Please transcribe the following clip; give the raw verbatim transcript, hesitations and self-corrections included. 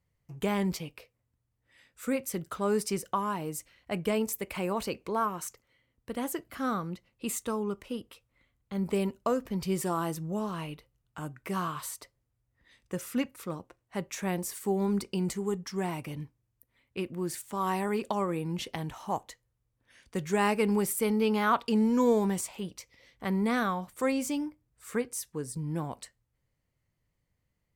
Gantic. Fritz had closed his eyes against the chaotic blast, but as it calmed, he stole a peek, and then opened his eyes wide, aghast. The flip-flop had transformed into a dragon. It was fiery orange and hot. The dragon was sending out enormous heat, and now, freezing, Fritz was not.